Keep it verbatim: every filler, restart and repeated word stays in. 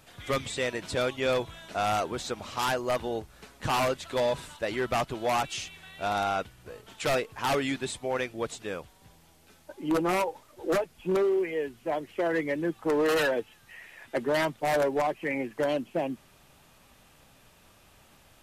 from San Antonio uh, with some high-level college golf that you're about to watch. Uh, Charlie, how are you this morning? What's new? You know, what's new is I'm starting a new career as a grandfather watching his grandson